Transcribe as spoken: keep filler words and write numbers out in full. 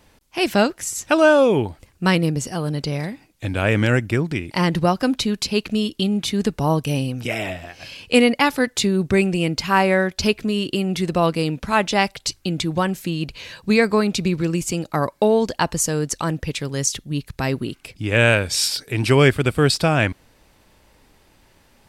Hey, folks. Hello. My name is Ellen Adair. And I am Eric Gildy. And welcome to Take Me Into the Ballgame. Yeah. In an effort to bring the entire Take Me Into the Ballgame project into one feed, we are going to be releasing our old episodes on Pitcher List week by week. Yes. Enjoy for the first time.